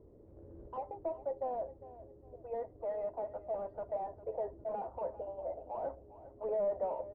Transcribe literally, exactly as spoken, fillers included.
I think that's such a weird stereotype of Taylor Swift fans because they're not fourteen anymore. We are adults.